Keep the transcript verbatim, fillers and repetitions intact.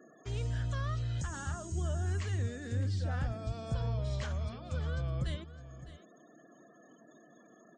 I was in shock.